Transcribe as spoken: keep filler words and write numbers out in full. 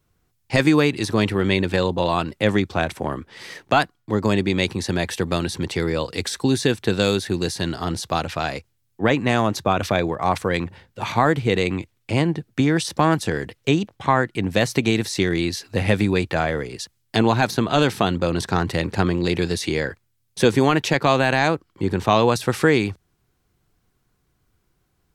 Heavyweight is going to remain available on every platform, but we're going to be making some extra bonus material exclusive to those who listen on Spotify. Right now on Spotify, we're offering the hard-hitting and beer-sponsored eight-part investigative series, The Heavyweight Diaries. And we'll have some other fun bonus content coming later this year. So if you want to check all that out, you can follow us for free